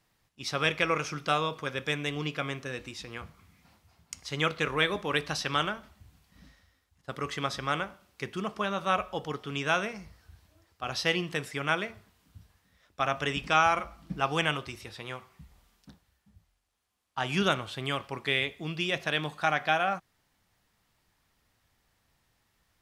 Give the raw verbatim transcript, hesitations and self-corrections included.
y saber que los resultados pues dependen únicamente de ti, Señor. Señor, te ruego por esta semana, esta próxima semana, que tú nos puedas dar oportunidades para ser intencionales, para predicar la buena noticia, Señor. Ayúdanos, Señor, porque un día estaremos cara a cara